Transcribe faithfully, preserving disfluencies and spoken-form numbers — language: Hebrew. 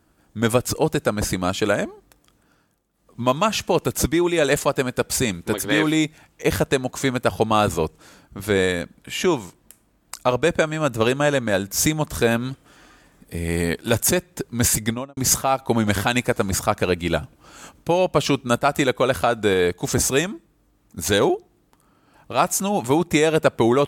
מבצעות את המשימה שלהם, ממש פה, תצביעו לי על איפה אתם מטפסים, תצביעו לי איך אתם עוקפים את החומה הזאת. ושוב, הרבה פעמים הדברים האלה מאלצים אתכם אה, לצאת מסגנון המשחק או ממכניקת המשחק הרגילה. פה פשוט נתתי לכל אחד אה, קוף עשרים, זהו, רצנו, והוא תיאר את הפעולות